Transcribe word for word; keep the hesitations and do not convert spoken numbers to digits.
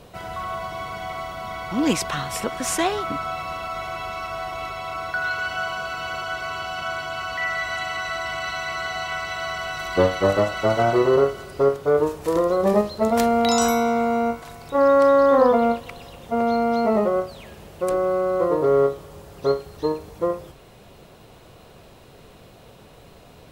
All these paths look the same.